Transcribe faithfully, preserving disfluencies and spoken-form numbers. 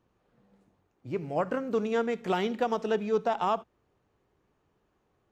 ये मॉडर्न दुनिया में क्लाइंट का मतलब ये होता है आप